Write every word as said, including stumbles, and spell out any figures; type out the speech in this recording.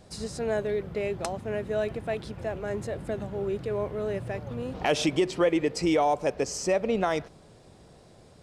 It's just another day of golf, and I feel like if I keep that mindset for the whole week, it won't really affect me. As she gets ready to tee off at the seventy-ninth